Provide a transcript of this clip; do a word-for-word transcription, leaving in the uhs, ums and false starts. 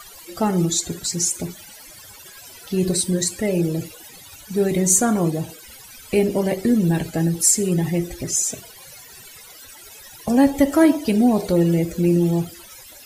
kannustuksesta. Kiitos myös teille, joiden sanoja en ole ymmärtänyt siinä hetkessä. Olette kaikki muotoilleet minua